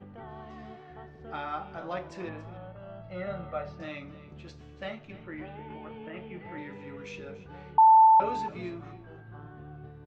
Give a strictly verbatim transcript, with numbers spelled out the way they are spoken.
Uh, I'd like to end by saying just thank you for your support, thank you for your viewership. Those of you